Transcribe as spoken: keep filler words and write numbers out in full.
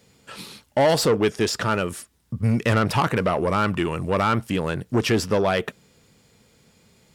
Also with this kind of, and I'm talking about what I'm doing, what I'm feeling, which is the like,